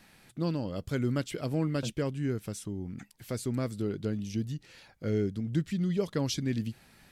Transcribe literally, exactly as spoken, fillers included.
Non, non, après le match, avant le match perdu face, au, face aux Mavs de, de jeudi, euh, donc depuis New York a enchaîné les victoires.